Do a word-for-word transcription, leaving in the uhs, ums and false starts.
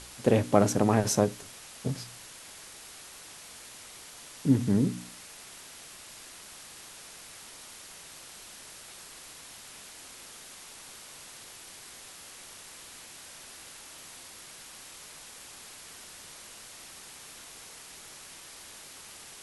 tres para ser más exactos. Ujú.